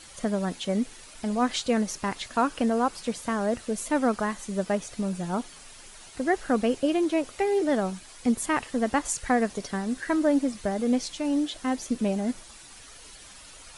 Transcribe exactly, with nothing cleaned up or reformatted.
to the luncheon, and washed down a spatchcock and a lobster salad with several glasses of iced Moselle, the reprobate ate and drank very little, and sat for the best part of the time crumbling his bread in a strange, absent manner.